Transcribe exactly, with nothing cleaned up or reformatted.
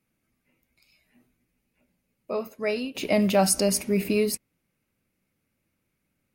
Both Rage and Justice refused.